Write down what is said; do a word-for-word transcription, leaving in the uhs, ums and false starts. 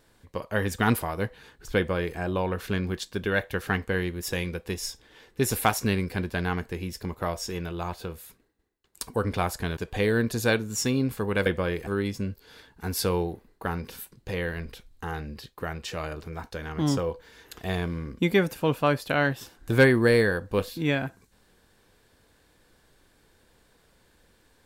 or his grandfather, who's played by uh, Lawler Flynn, which the director Frank Berry was saying that this this is a fascinating kind of dynamic that he's come across in a lot of working class kind of. The parent is out of the scene for whatever by reason, and so grandparent and grandchild and that dynamic. Mm. So um, you give it the full five stars. The very rare, but yeah.